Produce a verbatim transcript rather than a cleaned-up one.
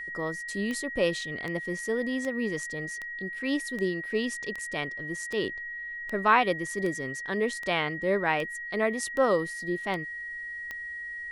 obstacles to usurpation and the facilities of resistance increase with the increased extent of the state, provided the citizens understand their rights and are disposed to defend